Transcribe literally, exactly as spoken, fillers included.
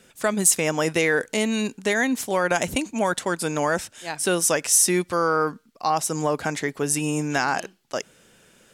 from his family. They're in they're in Florida, I think more towards the north. Yeah. So it's like super awesome low country cuisine that like